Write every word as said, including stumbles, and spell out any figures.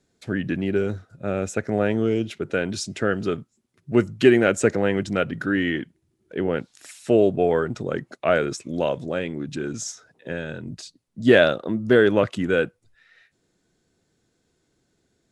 where you did need a, a second language, but then just in terms of with getting that second language and that degree, it went full bore into like, I just love languages. And yeah, I'm very lucky that